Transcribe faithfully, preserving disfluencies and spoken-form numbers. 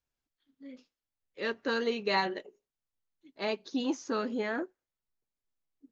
Eu tô ligada. É Kim So-hyun?